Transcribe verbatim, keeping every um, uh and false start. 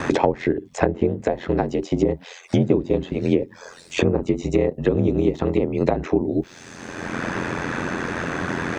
超市、餐厅在圣诞节期间依旧坚持营业，圣诞节期间仍营业商店名单出炉。